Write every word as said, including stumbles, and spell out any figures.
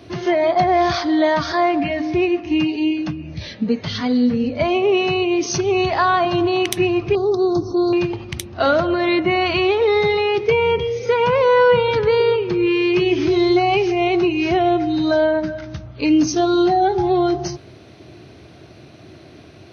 أحلى حاجة فيكي إيه؟ بتحلي أي شيء عينيكي تنسي. قمر ده اللي تتساوي بيه الليالي، يلا إن شاء الله موت.